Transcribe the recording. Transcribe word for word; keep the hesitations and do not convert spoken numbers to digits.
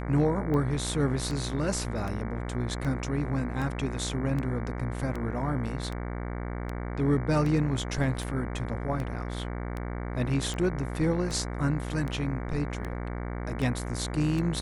Nor were his services less valuable to his country when, after the surrender of the Confederate armies, the rebellion was transferred to the White House, and he stood the fearless, unflinching patriot against the schemes